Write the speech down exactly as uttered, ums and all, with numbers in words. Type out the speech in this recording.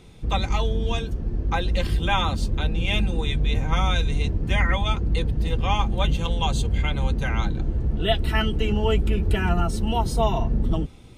الأول الإخلاص، أن ينوي بهذه الدعوة ابتغاء وجه الله سبحانه وتعالى.